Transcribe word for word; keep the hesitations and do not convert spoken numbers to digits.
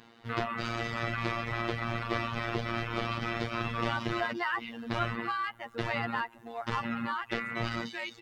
That's the way I like it more often than not. It's straight